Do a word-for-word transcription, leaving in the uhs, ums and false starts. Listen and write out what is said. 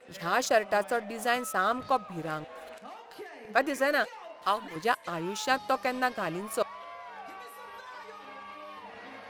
ह्या शर्टाचो डिजायन सामको भिरांकूळ. म्हाका दिसना हांव म्हज्या आयुश्यांत तो केन्ना घालीनसो.